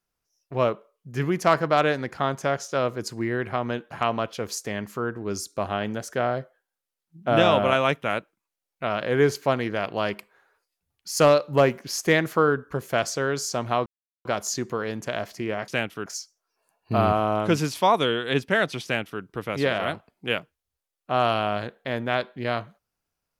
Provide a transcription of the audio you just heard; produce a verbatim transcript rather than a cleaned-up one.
What did we talk about it in the context of it's weird how much how much of Stanford was behind this guy? No, uh, but I like that. Uh, it is funny that like so like Stanford professors somehow got super into F T X. Stanford's because um, his father, his parents are Stanford professors, yeah. right? Yeah. Uh, and that yeah,